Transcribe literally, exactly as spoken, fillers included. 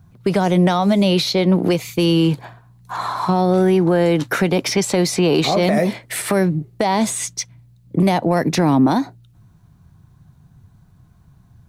We got a nomination with the Hollywood Critics Association okay. for Best Network Drama.